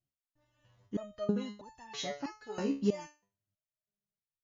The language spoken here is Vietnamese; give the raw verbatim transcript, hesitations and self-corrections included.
lòng từ bi của ta sẽ phát khởi và